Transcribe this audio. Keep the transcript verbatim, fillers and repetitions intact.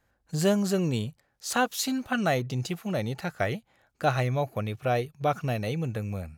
जों जोंनि साबसिन फान्नाय दिन्थिफुंनायनि थाखाय गाहाय मावख'निफ्राय बाख्नायनाय मोनदोंमोन।